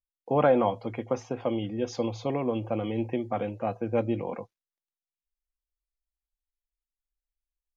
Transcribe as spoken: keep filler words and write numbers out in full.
Ora è noto che queste famiglie sono solo lontanamente imparentate tra di loro.